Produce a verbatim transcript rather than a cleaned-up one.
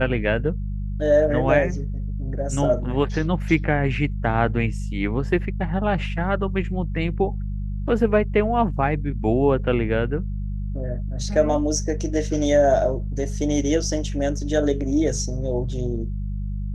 tá ligado? É Não é, verdade. não, Engraçado, né? você não fica agitado em si, você fica relaxado ao mesmo tempo, você vai ter uma vibe boa, tá ligado? É, acho que é uma música que definia, definiria o sentimento de alegria, assim, ou de